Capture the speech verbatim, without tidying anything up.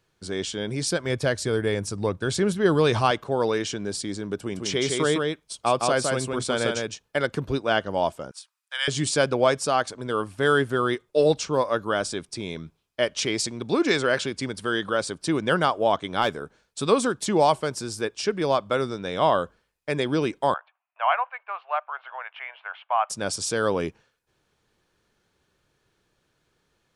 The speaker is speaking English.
And he sent me a text the other day and said, look, there seems to be a really high correlation this season between, between chase, chase rate, rate outside, outside swing, swing percentage, percentage, and a complete lack of offense. And as you said, the White Sox, I mean, they're a very, very ultra-aggressive team at chasing. The Blue Jays are actually a team that's very aggressive too, and they're not walking either. So those are two offenses that should be a lot better than they are, and they really aren't. Now, I don't think those Leopards are going to change their spots necessarily.